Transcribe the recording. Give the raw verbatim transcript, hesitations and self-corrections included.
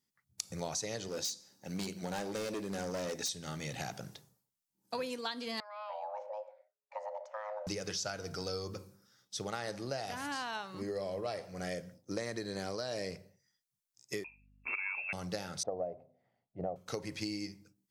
in Los Angeles and meet. When I landed in L A, the tsunami had happened. Oh, when you landed in L A? The other side of the globe. So when I had left, Damn. we were all right. When I had landed in L A, it on down. So like, you know, Koh Phi Phi,